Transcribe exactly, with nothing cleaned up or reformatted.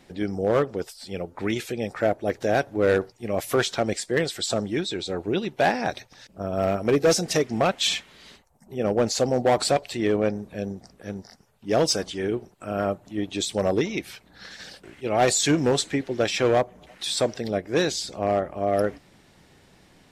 do more with, you know, griefing and crap like that, where, you know, a first-time experience for some users are really bad. Uh, I mean, it doesn't take much, you know, when someone walks up to you and, and, and yells at you, uh, you just want to leave. You know, I assume most people that show up to something like this are, are